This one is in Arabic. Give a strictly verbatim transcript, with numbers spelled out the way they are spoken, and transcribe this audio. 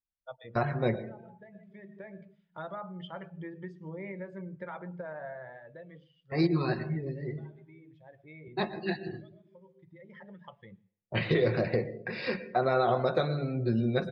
فاهمك. تانك فين التانك؟ انا بقى مش عارف ب- باسمه ايه، لازم تلعب انت دامج ايوه رهيب، ايوه ايوه. بعد دي مش عارف ايه، لا لا. حروف كتير، اي حاجه من حرفين. ايوه ايوه. انا انا عامه بالناس